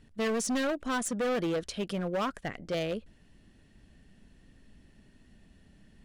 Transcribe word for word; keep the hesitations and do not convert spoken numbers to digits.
There was no possibility of taking a walk that day.